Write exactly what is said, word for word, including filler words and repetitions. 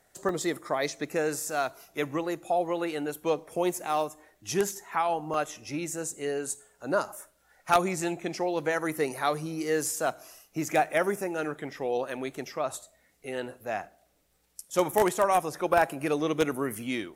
supremacy of Christ because uh, it really, Paul really in this book points out just how much Jesus is enough, how he's in control of everything, how he is, uh, he's got everything under control, and we can trust in that. So before we start off, let's go back and get a little bit of review.